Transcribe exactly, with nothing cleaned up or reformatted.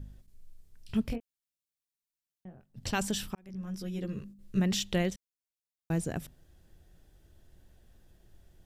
Okay. Klassische Frage, die man so jedem Mensch stellt.